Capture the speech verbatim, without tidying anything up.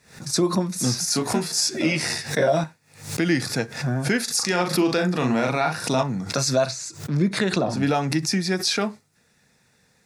Zukunfts... Zukunfts-Ich ja. beleuchten. Ja. fünfzig Jahre Duodendron wäre recht lang. Das wäre wirklich lang. Also wie lange gibt es uns jetzt schon?